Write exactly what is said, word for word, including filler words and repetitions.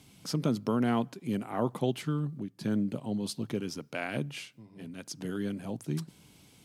Sometimes burnout in our culture, we tend to almost look at it as a badge, mm-hmm. and that's very unhealthy.